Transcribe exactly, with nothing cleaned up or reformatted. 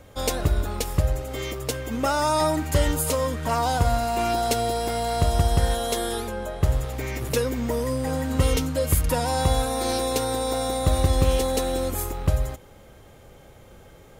Mountain so high, the moon and the stars.